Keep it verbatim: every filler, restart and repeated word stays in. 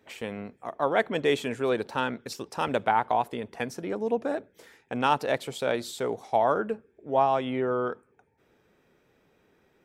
Our, our recommendation is really to time, it's the time to back off the intensity a little bit and not to exercise so hard while you're